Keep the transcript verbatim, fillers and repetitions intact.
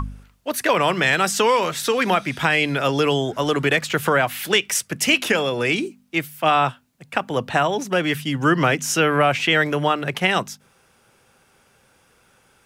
What's going on, man? I saw saw we might be paying a little a little bit extra for our flicks, particularly if uh, a couple of pals, maybe a few roommates, are uh, sharing the one account.